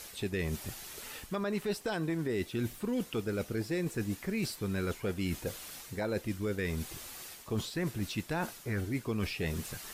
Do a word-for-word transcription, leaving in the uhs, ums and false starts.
precedente, ma manifestando invece il frutto della presenza di Cristo nella sua vita, Galati due venti, con semplicità e riconoscenza,